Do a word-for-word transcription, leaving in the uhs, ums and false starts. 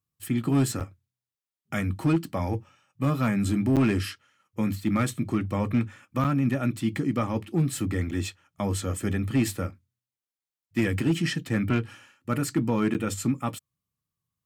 viel größer. Ein Kultbau war rein symbolisch, und die meisten Kultbauten waren in der Antike überhaupt unzugänglich, außer für den Priester. Der griechische Tempel war das Gebäude, das zum Abs